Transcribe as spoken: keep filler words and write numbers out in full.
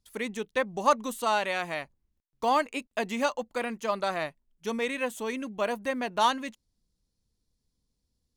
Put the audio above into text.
Fridge ਉੱਤੇ ਬਹੁਤ ਗੁੱਸਾ ਆ ਰਿਹਾ ਹੈ। ਕੌਣ ਇੱਕ ਅਜਿਹਾ ਉਪਕਰਣ ਚਾਹੁੰਦਾ ਹੈ ਜੋ ਮੇਰੀ ਰਸੋਈ ਨੂੰ ਬਰਫ਼ ਦੇ ਮੈਦਾਨ ਵਿੱਚ